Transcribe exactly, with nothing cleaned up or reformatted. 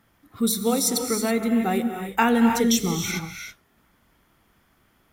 whose voice is provided by Alan Titchmarsh.